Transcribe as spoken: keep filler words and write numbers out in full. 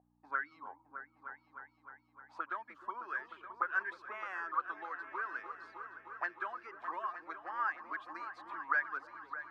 are evil. So don't be foolish, but understand what the Lord's will is. And don't get drunk with wine, which leads to reckless